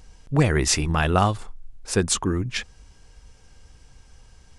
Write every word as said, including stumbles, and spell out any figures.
"Where is he, my love?" said Scrooge.